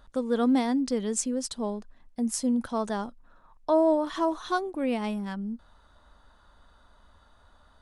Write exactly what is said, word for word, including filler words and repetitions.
The little man did as he was told, and soon called out, "Oh, how hungry I am!"